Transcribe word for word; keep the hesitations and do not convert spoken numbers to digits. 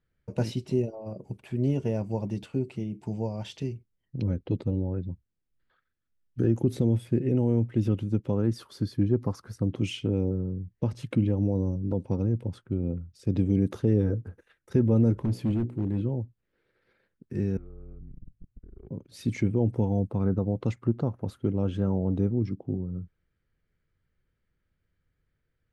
Mm. capacité à obtenir et avoir des trucs et pouvoir acheter. Ouais, totalement raison. Ben, écoute, ça m'a fait énormément plaisir de te parler sur ce sujet parce que ça me touche euh, particulièrement d'en d'en parler parce que euh, c'est devenu très, euh, très banal comme sujet pour les gens. Et euh, si tu veux, on pourra en parler davantage plus tard parce que là, j'ai un rendez-vous, du coup. euh,